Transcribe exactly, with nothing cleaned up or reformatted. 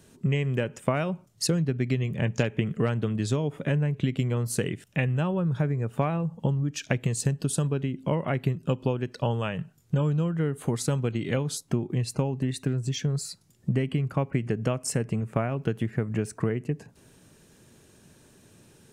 name that file. So in the beginning I'm typing random dissolve and I'm clicking on save. And now I'm having a file on which I can send to somebody or I can upload it online. Now in order for somebody else to install these transitions, they can copy the .setting file that you have just created